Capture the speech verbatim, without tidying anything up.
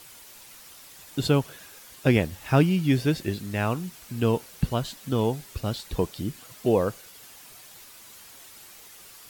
So again, how you use this is noun no plus no plus toki, or